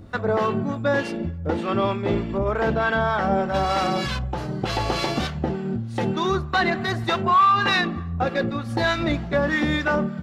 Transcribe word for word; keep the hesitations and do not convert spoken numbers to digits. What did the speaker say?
te preocupes, eso no me importa nada. Si tus parientes se oponen a que tú seas mi querida,